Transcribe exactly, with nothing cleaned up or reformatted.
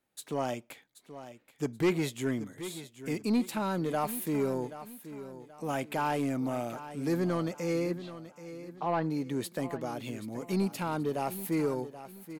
like like the biggest dreamers. The biggest dreamers. Any time that I feel, that I feel like I am uh, living on the edge, all I need to do is think about him. Or any time that I feel